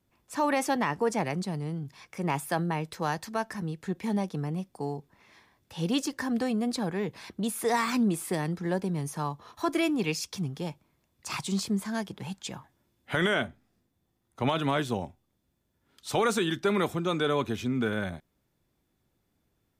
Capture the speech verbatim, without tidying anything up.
서울에서 나고 자란 저는 그 낯선 말투와 투박함이 불편하기만 했고 대리직함도 있는 저를 미스한 미스한 불러대면서 허드렛 일을 시키는 게 자존심 상하기도 했죠. 형님, 그만 좀 하이소. 서울에서 일 때문에 혼자 내려와 계시는데